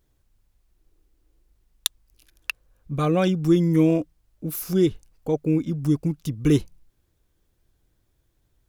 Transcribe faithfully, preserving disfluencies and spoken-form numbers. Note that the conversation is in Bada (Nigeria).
Balon i bue nyon ufue kɔkun i bue kun tible.